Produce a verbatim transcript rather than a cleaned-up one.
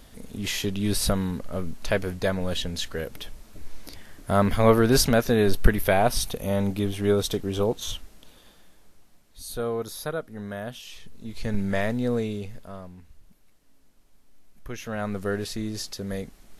you should use some uh, type of demolition script. Um, however, this method is pretty fast and gives realistic results. So to set up your mesh, you can manually um, push around the vertices to make